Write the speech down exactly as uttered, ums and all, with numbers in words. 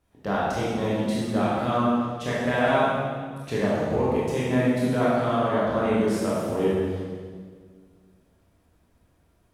take ninety-two dot com. Check that out. Check out the book at take ninety-two dot com. I got plenty of good stuff for you.